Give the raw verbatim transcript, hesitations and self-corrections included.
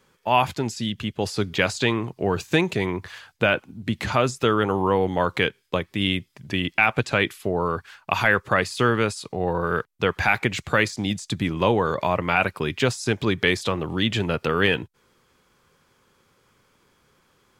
often see people suggesting or thinking that because they're in a rural market, like the the appetite for a higher price service or their package price needs to be lower automatically, just simply based on the region that they're in.